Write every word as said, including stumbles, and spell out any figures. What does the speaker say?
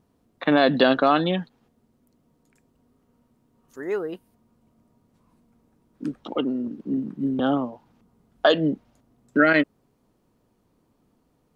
Can I dunk on you? Really? No. I, Ryan.